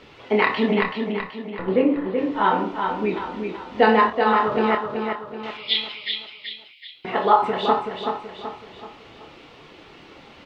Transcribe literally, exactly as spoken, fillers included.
And that can be, that can be, that can be challenging. Um, um, we've, we've done that, done that. We had, we had, we had, had lots of, lots of, lots of, lots of.